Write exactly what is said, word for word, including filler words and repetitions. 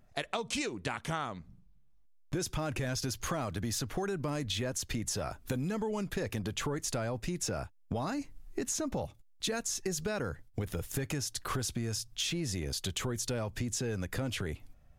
at L Q dot com. This podcast is proud to be supported by Jets Pizza, the number one pick in Detroit-style pizza. Why? It's simple. Jets is better. With the thickest, crispiest, cheesiest Detroit-style pizza in the country.